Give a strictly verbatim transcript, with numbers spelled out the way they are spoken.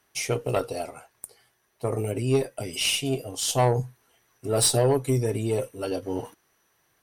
xopa la terra, tornaria a eixir el sol i la saó cridaria la llavor.